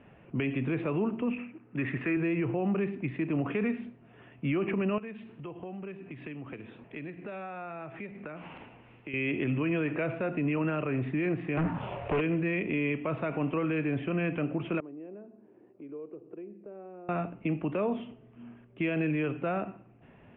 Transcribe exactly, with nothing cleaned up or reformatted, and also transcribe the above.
veintitrés adultos, dieciséis de ellos hombres y siete mujeres, y ocho menores, dos hombres y seis mujeres. En esta fiesta, eh, el dueño de casa tenía una reincidencia, por ende eh, pasa a control de detención en el transcurso de la mañana, y los otros treinta imputados quedan en libertad